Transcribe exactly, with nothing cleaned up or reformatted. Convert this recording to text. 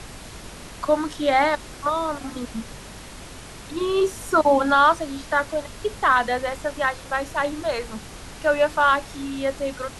Como que é o nome? Isso! Nossa, a gente tá conectadas. Essa viagem vai sair mesmo. Que eu ia falar que ia ter grupo